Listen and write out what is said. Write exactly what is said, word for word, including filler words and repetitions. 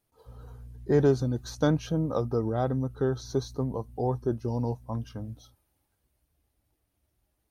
It is an extension of the Rademacher system of orthogonal functions.